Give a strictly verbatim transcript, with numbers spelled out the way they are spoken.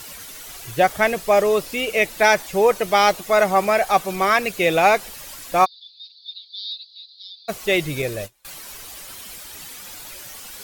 जखन पड़ोसी एकटा छोट बात पर हमर अपमान केलक तऽ चढ़ि गेलै।